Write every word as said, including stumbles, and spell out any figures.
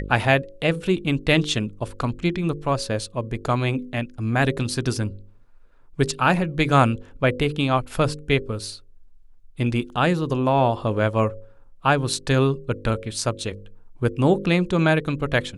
I had every intention of completing the process of becoming an American citizen, which I had begun by taking out first papers. In the eyes of the law, however, I was still a Turkish subject, with no claim to American protection.